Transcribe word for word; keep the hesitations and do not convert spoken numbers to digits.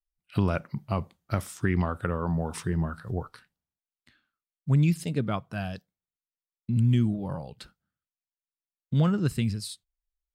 let a, a free market or a more free market work. When you think about that new world, one of the things that's